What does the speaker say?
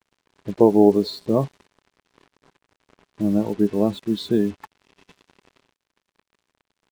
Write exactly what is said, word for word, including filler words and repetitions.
above all this stuff, and that will be the last we see.